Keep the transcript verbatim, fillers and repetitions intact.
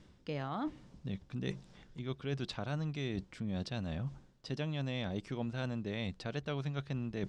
볼게요. 네, 근데 이거 그래도 잘하는 게 중요하지 않아요? 재작년에 아이큐 검사하는데 잘했다고 생각했는데